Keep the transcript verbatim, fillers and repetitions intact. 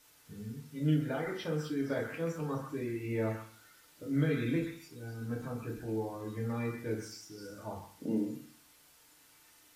I nuläget känns det ju verkligen som att det är möjligt med tanke på Uniteds ja, mm.